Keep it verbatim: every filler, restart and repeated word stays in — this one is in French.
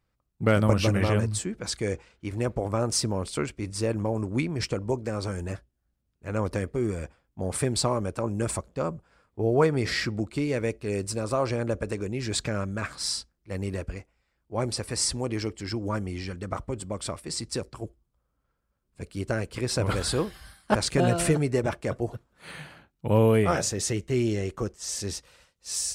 Ben non, pas de bonnement là-dessus, parce qu'il venait pour vendre Sea Monsters, puis il disait, le monde, oui, mais je te le book dans un an. Là, non, un peu, euh, mon film sort, mettons, le neuf octobre. Oh, oui, mais je suis booké avec euh, Dinosaure géant de la Patagonie jusqu'en mars, l'année d'après. Ouais, mais ça fait six mois déjà que tu joues. Ouais, mais je le débarque pas du box-office, il tire trop. Fait qu'il était en crise après ouais. ça, parce que notre film, il débarquait pas. Oui, oui. Ah, c'est, c'était, écoute, c'est,